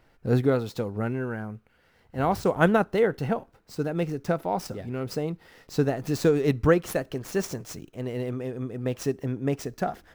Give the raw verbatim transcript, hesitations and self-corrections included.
Those girls are still running around. And also, I'm not there to help. So that makes it tough also. Yeah. You know what I'm saying? So that so it breaks that consistency, and it, it, it, it makes it it makes it tough.